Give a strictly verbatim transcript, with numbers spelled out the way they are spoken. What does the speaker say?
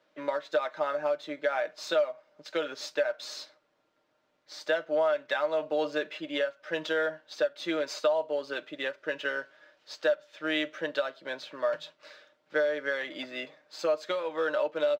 Marks dot com how-to guide. So let's go to the steps. Step one, download Bullzip P D F printer. Step two, install Bullzip P D F printer. Step three, print documents from Marks. Very, very easy. So let's go over and open up